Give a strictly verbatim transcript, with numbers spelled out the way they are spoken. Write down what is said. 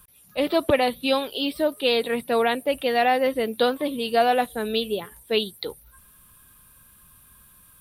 Esta operación hizo que el restaurante quedara desde entonces ligado a la familia Feito.